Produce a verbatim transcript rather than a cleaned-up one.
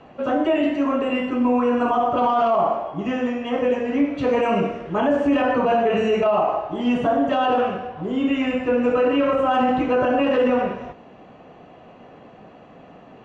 സഞ്ചരിച്ചുകൊണ്ടിരിക്കുന്നു എന്ന് മാത്രമാണ് ഇതിൽ നിന്ന് ഏതൊരു നിരീക്ഷകനും മനസ്സിലാക്കുവാൻ കഴിയുക. ഈ സഞ്ചാരം നീതിയിൽ ചെന്ന് പര്യവസാനിക്കുക തന്നെ ചെയ്യും.